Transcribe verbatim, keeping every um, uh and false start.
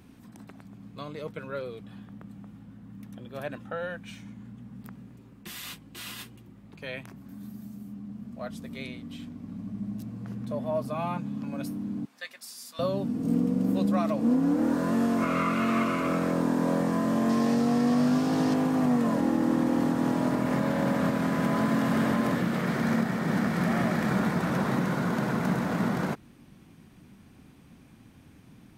lonely open road. I'm gonna go ahead and purge. Okay. Watch the gauge. Tow haul's on. I'm gonna take it slow, full throttle.